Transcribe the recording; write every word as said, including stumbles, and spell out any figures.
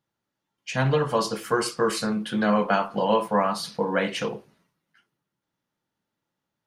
Chandler was the first person to know about love of Ross for Rachel.